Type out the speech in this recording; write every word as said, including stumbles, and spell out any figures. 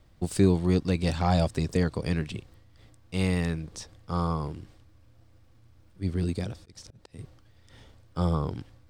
will feel real. They get high off the etherical energy, and um, we really gotta fix that tape. Um,